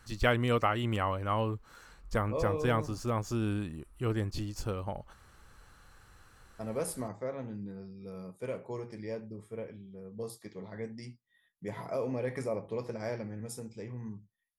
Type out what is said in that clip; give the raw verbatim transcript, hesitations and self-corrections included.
自己家里面有打疫苗、欸，然后讲讲这样子，实际上是有点机车哈。انا بسمع فعلا ان الفرق كرة اليد وفرق الباسكت والحاجات دي بيحققوا مراكز على بطولات العالم، يعني مثلا تلاقيهم